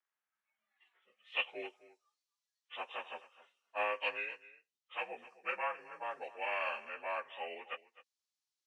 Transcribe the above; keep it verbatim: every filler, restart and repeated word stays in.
สักครู่ครับครับครับอ่าตอนนี้ครับผมแม่บ้านแม่บ้านบอกว่าแม่บ้านเขาจะ